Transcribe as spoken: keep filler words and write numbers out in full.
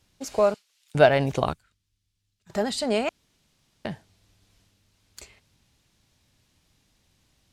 Skôr. Verejný tlak. A ten ešte nie je?